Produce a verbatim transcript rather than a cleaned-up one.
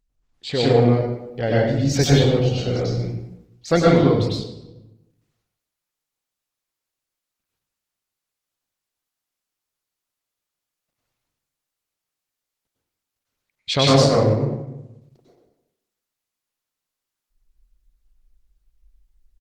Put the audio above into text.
şey olma, yani bir seçenek olsun. Sen katılıyor musun? Şans var mı?